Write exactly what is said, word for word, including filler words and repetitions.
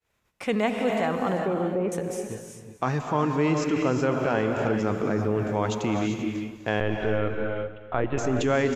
Connect with them on a daily basis. I have found ways to conserve time. For example, I don't watch T V, and uh, I just enjoy